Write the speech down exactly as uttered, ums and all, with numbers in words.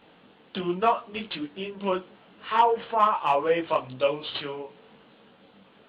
do not need to input how far away from those two